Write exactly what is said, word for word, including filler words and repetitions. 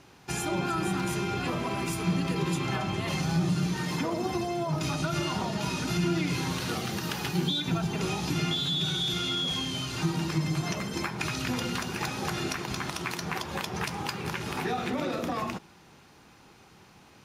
相関産するというものが一つ出てるでしょうからね。両方ともナルの方もゆっくり動いてますけど、いや、すごいだった。